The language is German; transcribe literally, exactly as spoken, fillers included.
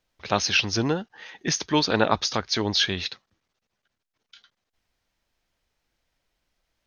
klassischen Sinne ist bloß eine Abstraktionsschicht.